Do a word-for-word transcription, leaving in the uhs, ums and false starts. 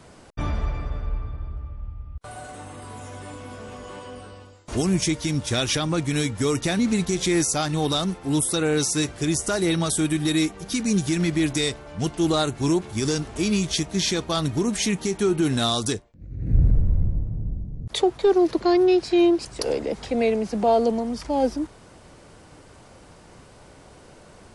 on üç Ekim Çarşamba günü görkemli bir geceye sahne olan Uluslararası Kristal Elmas Ödülleri iki bin yirmi bir'de Mutlular Grup yılın en iyi çıkış yapan grup şirketi ödülünü aldı. Çok yorulduk anneciğim. İşte öyle kemerimizi bağlamamız lazım.